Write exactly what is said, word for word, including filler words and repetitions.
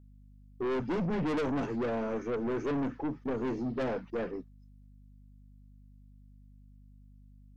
Au début de leur mariage, le jeune couple résida à Biarritz.